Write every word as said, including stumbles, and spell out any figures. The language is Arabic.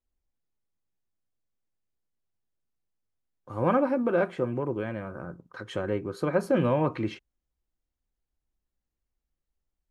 هو انا بحب الاكشن برضه يعني، ما اضحكش عليك، بس بحس ان هو كليشيه.